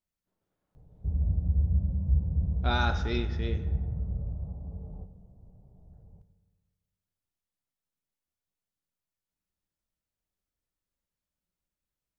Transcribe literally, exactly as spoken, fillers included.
Ah, sí, sí.